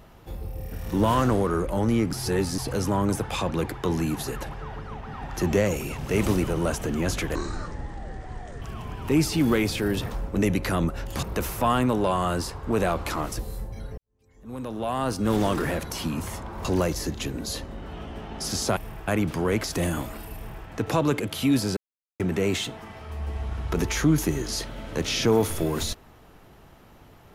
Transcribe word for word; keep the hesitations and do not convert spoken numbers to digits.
Law and order only exists as long as the public believes it. Today, they believe it less than yesterday. They see racers when they become defying the laws without consequence. And when the laws no longer have teeth, polite citizens, society breaks down. The public accuses of intimidation. But the truth is that show of force